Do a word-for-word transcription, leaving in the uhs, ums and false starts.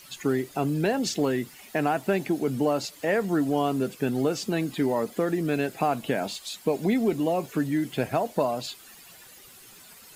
ministry immensely, and I think it would bless everyone that's been listening to our thirty-minute podcasts. But we would love for you to help us